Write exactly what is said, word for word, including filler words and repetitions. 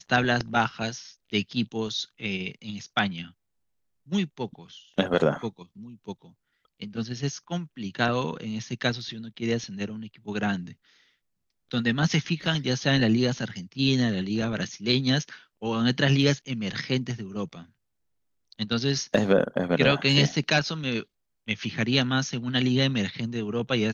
tablas bajas de equipos eh, en España. Muy pocos. Es verdad. Muy pocos, muy poco. Entonces es complicado en ese caso si uno quiere ascender a un equipo grande. Donde más se fijan ya sea en las ligas argentinas, en las ligas brasileñas o en otras ligas emergentes de Europa. Entonces, es ver, es verdad, creo que en sí. este caso me, me fijaría más en una liga emergente de Europa, ya